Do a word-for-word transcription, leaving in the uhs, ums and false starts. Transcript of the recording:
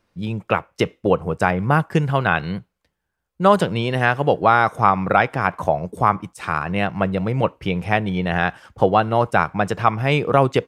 ยิ่งกลับเจ็บปวดหัวใจมากขึ้นเท่านั้นนอกจากนี้นะฮะเขาบอกว่าความร้ายกาจของความอิจฉาเนี่ยมันยังไม่หมดเพียงแค่นี้นะฮะเพราะว่านอกจากมันจะทำให้เราเจ็บ